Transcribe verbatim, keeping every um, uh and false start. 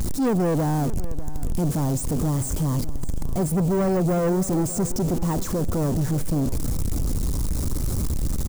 Give it up, advised the glass cat, as the boy arose and assisted the patchwork girl to her feet.